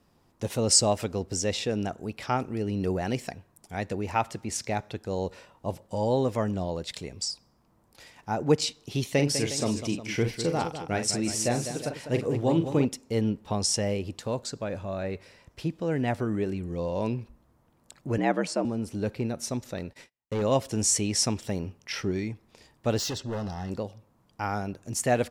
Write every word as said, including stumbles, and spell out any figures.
the philosophical position that we can't really know anything, right? That we have to be skeptical of all of our knowledge claims. Uh, which he thinks there's some deep truth to that, right? So he's sensitive. Like at one point in Pensée, he talks about how people are never really wrong. Whenever someone's looking at something, they often see something true, but it's just one angle. And instead of